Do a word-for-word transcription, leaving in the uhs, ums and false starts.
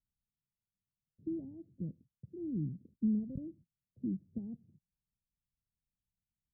He asked it, please, never to stop